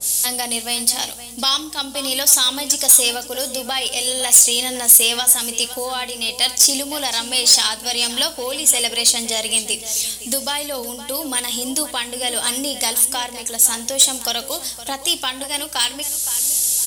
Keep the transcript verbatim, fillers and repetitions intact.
నిర్వహించారు. బామ్ కంపెనీలో సామాజిక సేవకులు దుబాయ్ ఎల్ల శ్రీనన్న సేవా సమితి కోఆర్డినేటర్ చిలుముల రమేష్ ఆధ్వర్యంలో హోలీ సెలబ్రేషన్ జరిగింది. దుబాయ్లో ఉంటూ మన హిందూ పండుగలు అన్ని గల్ఫ్ కార్మికుల సంతోషం కొరకు ప్రతి పండుగను కార్మిక